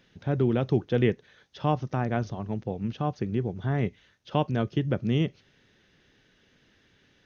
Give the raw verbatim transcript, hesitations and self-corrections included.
ถ้าดูแล้วถูกจริตชอบสไตล์การสอนของผมชอบสิ่งที่ผมให้ชอบแนวคิดแบบนี้